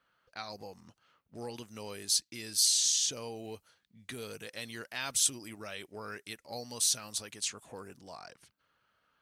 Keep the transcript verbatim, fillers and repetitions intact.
album, World of Noise, is so good, and you're absolutely right where it almost sounds like it's recorded live.